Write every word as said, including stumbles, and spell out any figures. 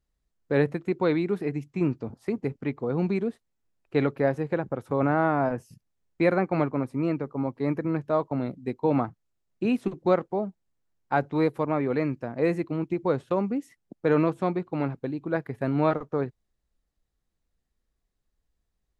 Pero este tipo de virus es distinto, ¿sí? Te explico. Es un virus que lo que hace es que las personas pierdan como el conocimiento, como que entren en un estado como de coma y su cuerpo actúe de forma violenta. Es decir, como un tipo de zombies, pero no zombies como en las películas que están muertos,